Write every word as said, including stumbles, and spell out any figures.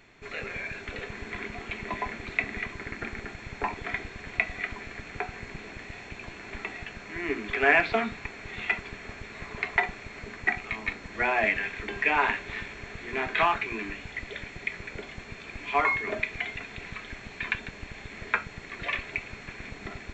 Hmm, can I have some? Oh, right, I forgot. You're not talking to me. I'm heartbroken.